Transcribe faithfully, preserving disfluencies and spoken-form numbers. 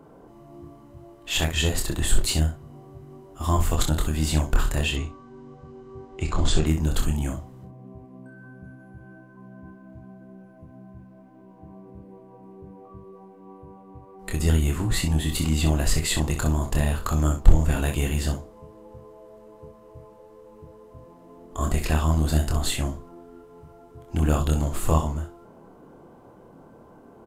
Chaque geste de soutien renforce notre vision partagée et consolide notre union. Que diriez-vous si nous utilisions la section des commentaires comme un pont vers la guérison? En déclarant nos intentions, nous leur donnons forme